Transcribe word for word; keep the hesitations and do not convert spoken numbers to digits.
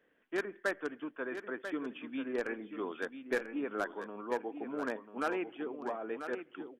Il rispetto di tutte le espressioni civili e religiose, per dirla con un luogo comune, una legge uguale per tutti.